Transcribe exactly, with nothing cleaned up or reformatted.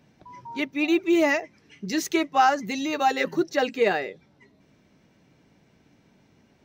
ये पीडीपी है जिसके पास दिल्ली वाले खुद चल के आए।